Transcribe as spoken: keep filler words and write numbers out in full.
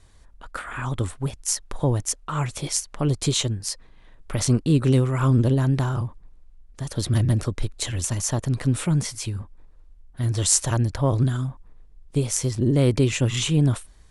A crowd of wits, poets, artists, politicians, pressing eagerly round the landau. That was my mental picture as I sat and confronted you. I understand it all now. This is Lady Georgina